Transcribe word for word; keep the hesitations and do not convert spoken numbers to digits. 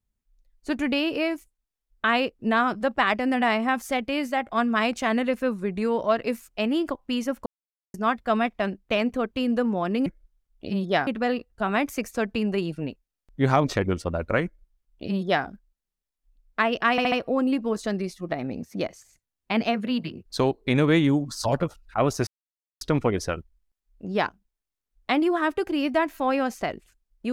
So today, if I, now the pattern that I have set is that on my channel, if a video or if any piece of content does not come at ten thirty in the morning, yeah, it will come at six thirty in the evening. You have schedules for that, right? Yeah. I, I, I only post on these two timings, yes. And every day. So in a way, you sort of have a system for yourself. Yeah. And you have to create that for yourself.